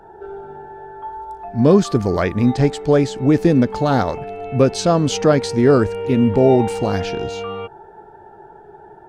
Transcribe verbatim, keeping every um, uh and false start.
Most of the lightning takes place within the cloud, but some strikes the earth in bold flashes.